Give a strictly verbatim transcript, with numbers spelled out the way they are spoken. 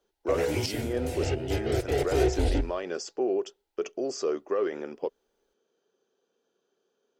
Rugby union was a new and relatively minor sport, but also growing and popular.